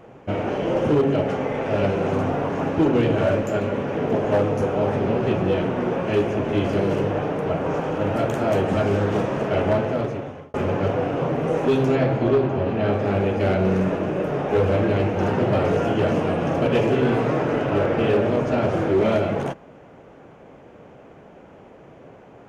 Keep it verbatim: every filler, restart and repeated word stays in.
พูดกับผู้บริหารการปกครองปกครองส่วนท้องถิ่นเนี่ยในสิบสี่จังหวัดทางภาคใต้พันแปดร้อยเก้าสิบนะครับเรื่องแรกคือเรื่องของแนวทางในการบริหารงานของรัฐบาลที่อยากทำประเด็นที่อยากเรียนให้ทราบคือว่า